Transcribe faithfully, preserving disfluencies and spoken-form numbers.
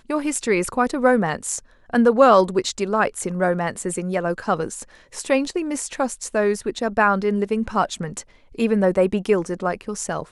Your history is quite a romance, and the world, which delights in romances in yellow covers, strangely mistrusts those which are bound in living parchment, even though they be gilded like yourself.